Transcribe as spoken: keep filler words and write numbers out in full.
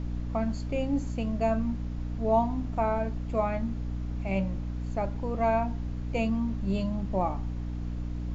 Constance Singam, Wong Kah Chun and Sakura Teng Ying Hua.